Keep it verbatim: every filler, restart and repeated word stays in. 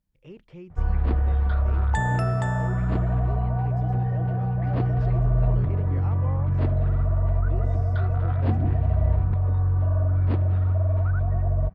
eight K T V that contains